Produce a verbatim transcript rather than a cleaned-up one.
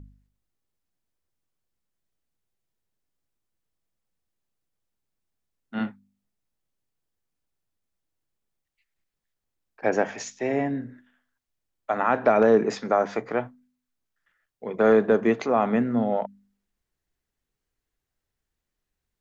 مم. كازاخستان. انا عدى عليا الاسم ده على فكرة. وده ده بيطلع منه.